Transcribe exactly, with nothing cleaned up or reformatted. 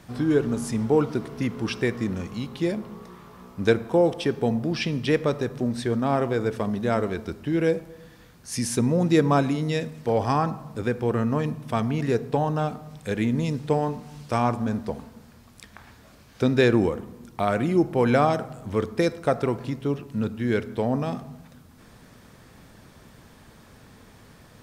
Thyer në simbol të këtij pushteti në ikje, ndërkohë që po mbushin xhepat e funksionarëve dhe familjarëve të tyre, si sëmundje malinje po hanë dhe po rënojnë familjet tona, rinin ton, të ardhmen ton. Të nderuar, ariu polar vërtet ka trokitur në dyer tona,